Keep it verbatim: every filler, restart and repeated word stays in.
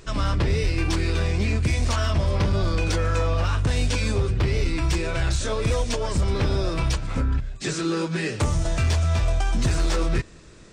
My big wheel and you can climb on up, girl. I think you a big deal. Now show your boy some love, just a little bit.